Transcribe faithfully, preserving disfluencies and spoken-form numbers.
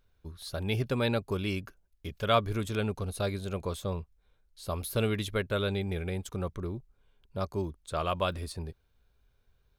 సన్నిహితమైన colleague ఇతర అభిరుచులను కొనసాగించడం కోసం సంస్థను విడిచిపెట్టాలని నిర్ణయించుకున్నప్పుడు నాకు చాలా బాధేసింది.